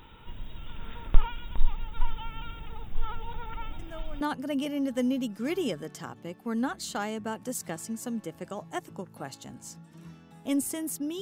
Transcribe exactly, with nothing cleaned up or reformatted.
We're not going to get into the nitty-gritty of the topic, we're not shy about discussing some difficult ethical questions. And since me